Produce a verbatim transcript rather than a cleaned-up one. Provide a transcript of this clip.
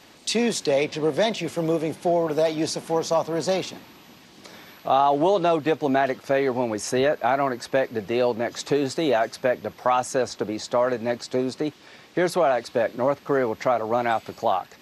Tuesday to prevent you from moving forward with that use of force authorization? Uh, we'll know diplomatic failure when we see it. I don't expect the deal next Tuesday. I expect the process to be started next Tuesday. Here's what I expect. North Korea will try to run out the clock.